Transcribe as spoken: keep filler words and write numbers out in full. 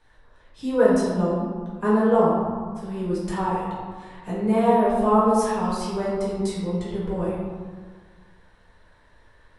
He went along and along till he was tired, and ne'er a farmer's house he went into wanted a boy.